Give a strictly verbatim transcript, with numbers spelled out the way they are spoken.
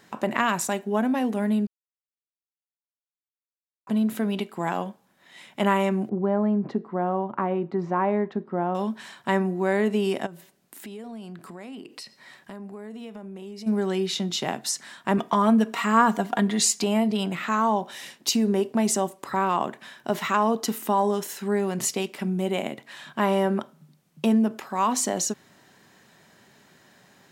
and ask, like, what am I learning happening for me to grow? And I am willing to grow. I desire to grow. I'm worthy of feeling great. I'm worthy of amazing relationships. I'm on the path of understanding how to make myself proud, of how to follow through and stay committed. I am in the process of